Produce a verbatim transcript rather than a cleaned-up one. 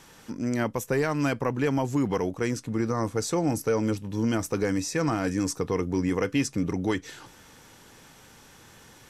постоянная проблема выбора. Украинский Буриданов осел, он стоял между двумя стогами сена, один из которых был европейским, другой